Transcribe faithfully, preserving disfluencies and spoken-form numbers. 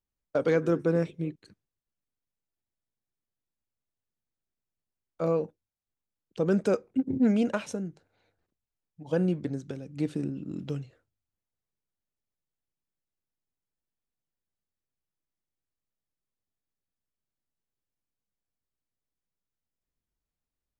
لا بجد ربنا يحميك. اه. طب انت مين احسن مغني بالنسبة لك جه في الدنيا؟